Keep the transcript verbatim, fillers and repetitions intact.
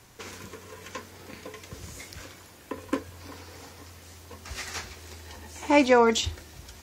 Hey, George.